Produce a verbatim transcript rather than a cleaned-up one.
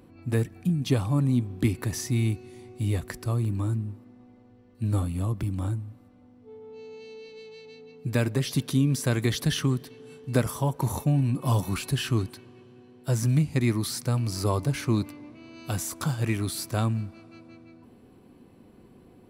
در این جهانی بی کسی یکتای من، نایابی من. در دشت کیم سرگشته شد، در خاک و خون آغشته شد. از مهر رستم زاده شد، از قهر رستم